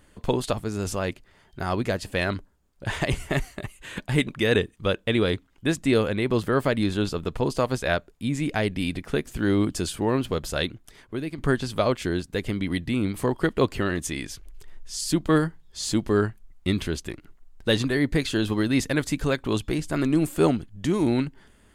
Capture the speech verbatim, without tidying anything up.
post office is like, nah, we got you, fam. I didn't get it. But anyway, this deal enables verified users of the Post Office app Easy I D to click through to Swarm's website where they can purchase vouchers that can be redeemed for cryptocurrencies. Super, super interesting. Legendary Pictures will release N F T collectibles based on the new film Dune,